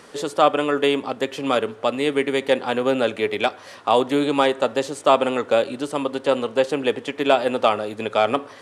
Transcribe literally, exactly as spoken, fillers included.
തദ്ദേശ സ്ഥാപനങ്ങളുടെയും അധ്യക്ഷന്മാരും പന്നിയെ വെടിവെക്കാൻ അനുമതി നൽകിയിട്ടില്ല. ഔദ്യോഗികമായി തദ്ദേശ സ്ഥാപനങ്ങൾക്ക് ഇതു സംബന്ധിച്ച നിർദ്ദേശം ലഭിച്ചിട്ടില്ല എന്നതാണ് ഇതിന് കാരണം.